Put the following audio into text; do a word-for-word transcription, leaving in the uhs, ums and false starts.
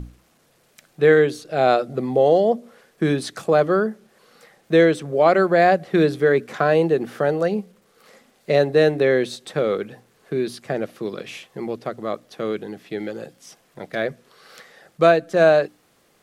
There's uh, the mole, who's clever. There's water rat, who is very kind and friendly. And then there's toad, who's kind of foolish. And we'll talk about toad in a few minutes, okay? But uh,